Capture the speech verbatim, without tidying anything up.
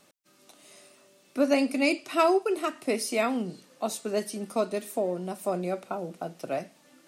Byddai'n gwneud pawb yn hapus iawn os byddet ti'n codi'r ffôn a ffonio pawb adre.